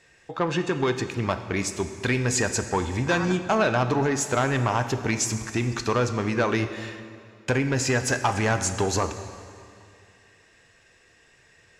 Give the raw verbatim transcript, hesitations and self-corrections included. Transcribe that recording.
Okamžite budete k nim mať prístup tri mesiace po ich vydaní, ale na druhej strane máte prístup k tým, ktoré sme vydali tri mesiace a viac dozadu.